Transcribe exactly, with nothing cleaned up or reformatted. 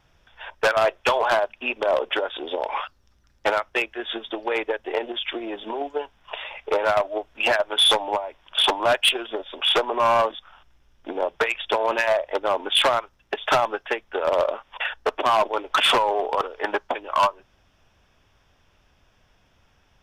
that I don't have email addresses on. And I think this is the way that the industry is moving. And I will be having some like some lectures and some seminars, you know, based on that. And um, it's trying. To, it's time to take the uh, the power and the control of the independent artist